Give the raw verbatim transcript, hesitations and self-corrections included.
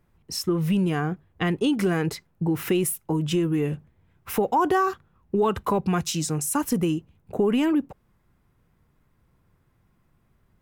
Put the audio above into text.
Slovenia, and England go face Algeria. For other World Cup matches on Saturday, Korean Republic